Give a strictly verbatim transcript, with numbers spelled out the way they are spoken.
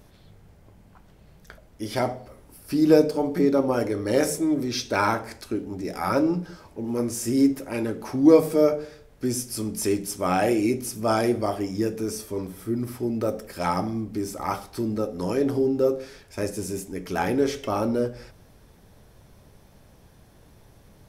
Ich habe viele Trompeter mal gemessen, wie stark drücken die an, und man sieht eine Kurve bis zum C zwei, E zwei variiert es von fünfhundert Gramm bis achthundert, neunhundert. Das heißt, es ist eine kleine Spanne.